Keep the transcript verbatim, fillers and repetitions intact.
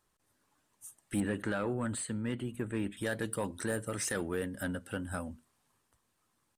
Bydd y glaw yn symud i gyfeiriad y gogledd-orllewin yn y prynhawn.